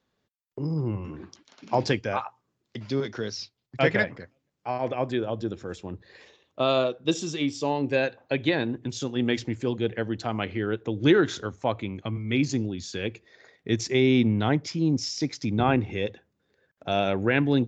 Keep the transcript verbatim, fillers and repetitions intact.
Mm, I'll take that. Uh, do it, Chris. Okay. okay. I'll I'll do I'll do the first one. Uh, this is a song that again instantly makes me feel good every time I hear it. The lyrics are fucking amazingly sick. It's a nineteen sixty-nine hit. Uh, Rambling